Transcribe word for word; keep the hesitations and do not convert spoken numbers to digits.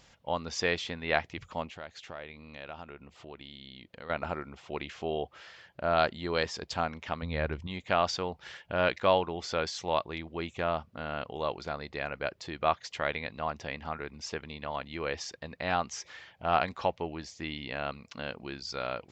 on the session. The active contracts trading at one hundred forty, around one hundred forty-four uh, U S a ton coming out of Newcastle. Uh, gold also slightly weaker, uh, although it was only down about two bucks, trading at nineteen seventy-nine U S an ounce. Uh, and copper was the um, uh, was uh,